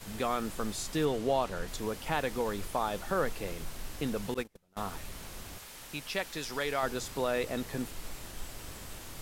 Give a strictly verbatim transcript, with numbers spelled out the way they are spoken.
gone from still water to a Category five hurricane in the blink of an eye. He checked his radar display and confirmed.